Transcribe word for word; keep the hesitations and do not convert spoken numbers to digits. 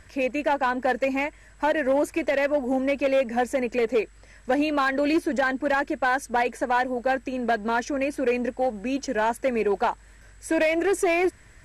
खेती का काम करते हैं। हर रोज की तरह वो घूमने के लिए घर से निकले थे। वहीं मांडोली सुजानपुरा के पास बाइक सवार होकर तीन बदमाशों ने सुरेंद्र को बीच रास्ते में रोका। सुरेंद्र से